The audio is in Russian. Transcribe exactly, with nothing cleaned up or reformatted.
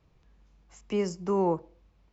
в пизду